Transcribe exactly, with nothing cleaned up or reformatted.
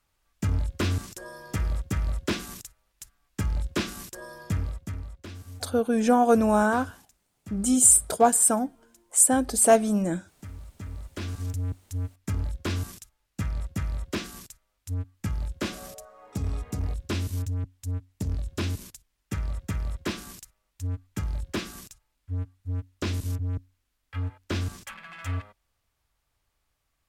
Rue Jean Renoir, dix, trois cents Sainte-Savine.